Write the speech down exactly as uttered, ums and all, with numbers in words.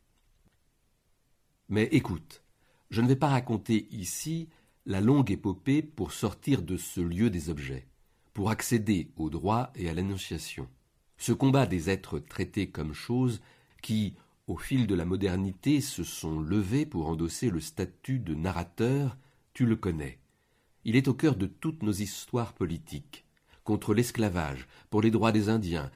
Mais écoute, je ne vais pas raconter ici la longue épopée pour sortir de ce lieu des objets, pour accéder au droit et à l'énonciation. Ce combat des êtres traités comme choses qui, au fil de la modernité, se sont levés pour endosser le statut de narrateur, tu le connais. Il est au cœur de toutes nos histoires politiques. Contre l'esclavage, pour les droits des Indiens,